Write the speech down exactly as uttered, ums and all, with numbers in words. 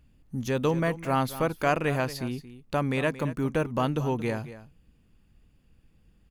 ਜਦੋਂ ਮੈਂ ਟ੍ਰਾਂਸਫਰ ਕਰ ਰਿਹਾ ਸੀ ਤਾਂ ਮੇਰਾ ਕੰਪਿਊਟਰ ਬੰਦ ਹੋ ਗਿਆ।